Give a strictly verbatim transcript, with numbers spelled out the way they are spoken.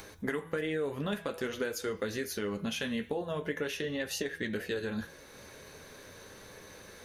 Группа Рио вновь подтверждает свою позицию в отношении полного прекращения всех видов ядерных